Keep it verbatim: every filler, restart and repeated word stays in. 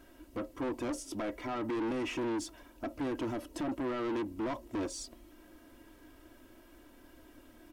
but protests by Caribbean nations appear to have temporarily blocked this.